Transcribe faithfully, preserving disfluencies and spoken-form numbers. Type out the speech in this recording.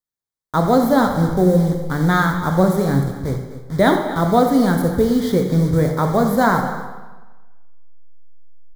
Abɔdze a nkɔwom ana abɔdze yansepe. Dem abɔdze yansepe yi hwɛ mbre abɔdze a